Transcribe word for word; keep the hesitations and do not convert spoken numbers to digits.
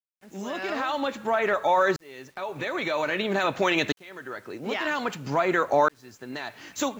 Look at how much brighter ours is. Oh, there we go. And I didn't even have a pointing at the camera directly. Look yeah. at how much brighter ours is than that. So